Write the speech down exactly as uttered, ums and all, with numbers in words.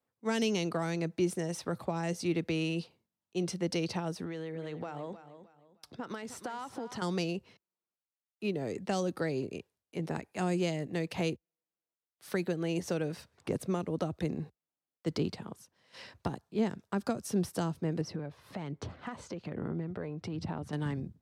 running and growing a business requires you to be into the details really, really well. But my staff will tell me, you know, they'll agree in that, oh yeah, no, Kate frequently sort of gets muddled up in the details. But yeah, I've got some staff members who are fantastic at remembering details, and I'm